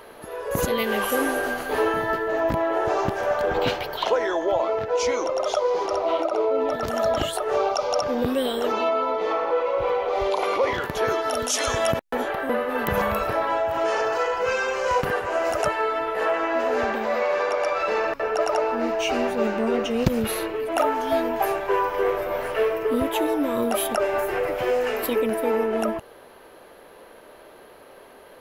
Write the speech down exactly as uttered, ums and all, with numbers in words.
Selena Gomez. Player one, choose. Remember the other video? Player two, choose. I'm choose LeBron James. I'm gonna choose my own second favorite one.